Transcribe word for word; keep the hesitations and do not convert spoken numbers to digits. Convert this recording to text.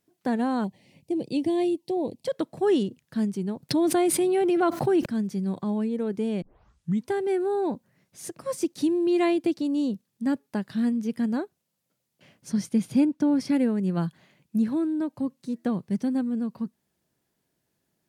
たら、でも意外とちょっと濃い感じの、東西線よりは濃い感じの青色で、見た目も少し近未来的になった感じかな。そして先頭車両には日本の国旗とベトナムの国旗